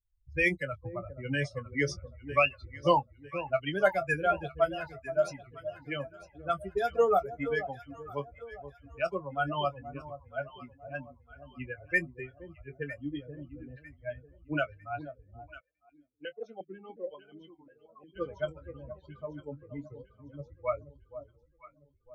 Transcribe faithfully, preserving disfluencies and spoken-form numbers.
Dicen que las comparaciones son odiosas. Vaya, son. La primera catedral de España es catedral sin civilización. El anfiteatro la recibe con frutos góticos. El teatro romano ha tenido que jugar quince años. Y de repente, desde la lluvia de que cae una vez más. En el próximo pleno propondremos un conjunto de cartas que nos exija un compromiso, menos igual.